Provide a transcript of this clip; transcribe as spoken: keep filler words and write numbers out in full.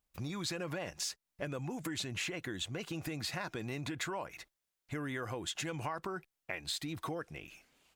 news and events, and the movers and shakers making things happen in Detroit. Here are your hosts, Jim Harper and Steve Courtney.